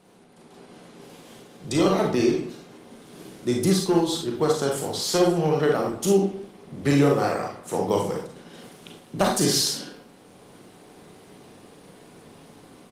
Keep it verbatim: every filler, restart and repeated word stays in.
The other day, the discos requested for seven hundred two billion naira from government. That is